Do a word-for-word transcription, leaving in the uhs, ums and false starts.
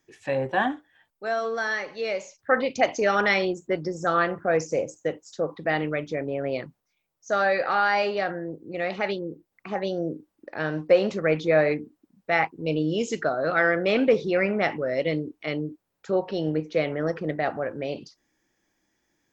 further? Well, uh, yes, Progettazione is the design process that's talked about in Reggio Emilia. So I, um, you know, having having um, been to Reggio back many years ago, I remember hearing that word and and talking with Jan Milliken about what it meant.